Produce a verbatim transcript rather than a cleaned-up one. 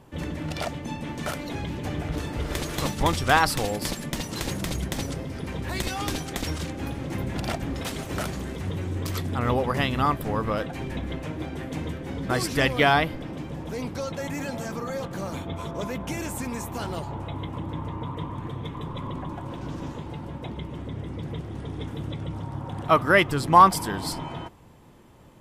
A bunch of assholes. Hang on. I don't know what we're hanging on for, but nice dead guy. Thank God they didn't have a rail car, or they'd get us in this tunnel. Oh great, there's monsters.